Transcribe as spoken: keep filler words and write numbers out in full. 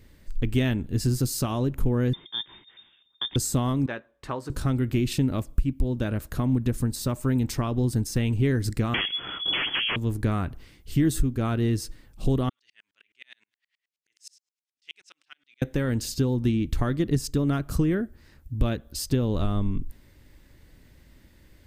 Again, this is a solid chorus. A song that tells a congregation of people that have come with different suffering and troubles and saying, here's God, love of God. Here's who God is. Hold on to him. But again, it's taken some time to get there, and still the target is still not clear, but still, um,